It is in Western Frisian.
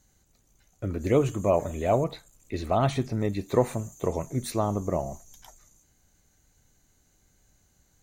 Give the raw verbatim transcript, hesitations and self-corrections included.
In bedriuwsgebou yn Ljouwert is woansdeitemiddei troffen troch in útslaande brân.